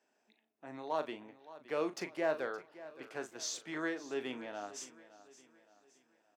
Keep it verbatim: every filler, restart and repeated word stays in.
and loving go together because the Spirit living in us